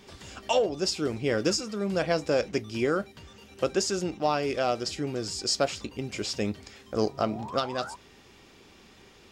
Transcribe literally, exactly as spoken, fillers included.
Oh, this room here. This is the room that has the, the gear, but this isn't why uh, this room is especially interesting. It'll, um, I mean, that's...